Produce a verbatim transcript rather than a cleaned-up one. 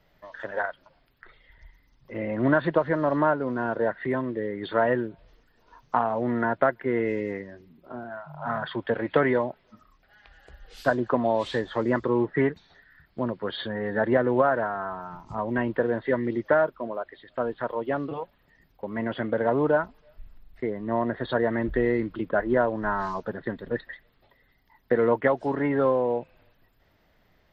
en general. En una situación normal, una reacción de Israel a un ataque a, a su territorio, tal y como se solían producir, bueno, pues eh, daría lugar a, a una intervención militar como la que se está desarrollando, con menos envergadura, que no necesariamente implicaría una operación terrestre. Pero lo que ha ocurrido